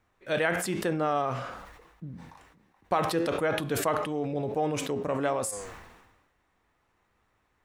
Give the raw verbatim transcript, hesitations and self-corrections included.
реакциите на партията, която де-факто монополно ще управлява